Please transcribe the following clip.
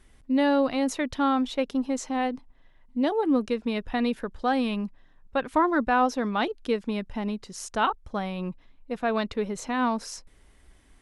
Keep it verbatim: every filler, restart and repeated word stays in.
"No," answered Tom, shaking his head. "No one will give me a penny for playing, but Farmer Bowser might give me a penny to stop playing if I went to his house."